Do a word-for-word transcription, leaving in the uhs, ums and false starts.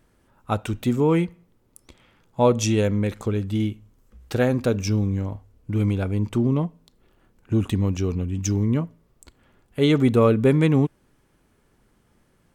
a tutti voi. Oggi è mercoledì trenta giugno duemilaventuno, l'ultimo giorno di giugno, e io vi do il benvenuto